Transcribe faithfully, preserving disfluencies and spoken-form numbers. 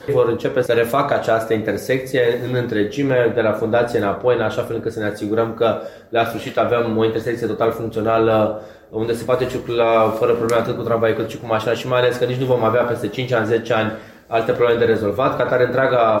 Vor începe să refacă această intersecție în întregime de la fundație înapoi, în așa fel încât să ne asigurăm că la sfârșit avem o intersecție total funcțională unde se poate circula fără probleme atât cu tramvai cât și cu mașina și mai ales că nici nu vom avea peste cinci ani, zece ani alte probleme de rezolvat. Ca atare, întreaga